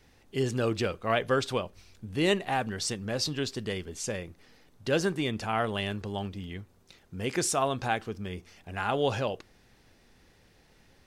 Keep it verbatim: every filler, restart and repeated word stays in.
is no joke. All right, verse twelve. Then Abner sent messengers to David, saying, doesn't the entire land belong to you? Make a solemn pact with me, and I will help.